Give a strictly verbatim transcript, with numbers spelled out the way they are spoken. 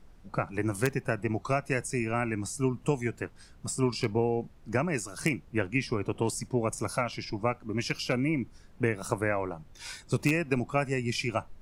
לנווט את הדמוקרטיה הצעירה למסלול טוב יותר, מסלול שבו גם האזרחים ירגישו את אותו סיפור הצלחה ששווק במשך שנים ברחבי העולם. זאת תהיה דמוקרטיה ישירה,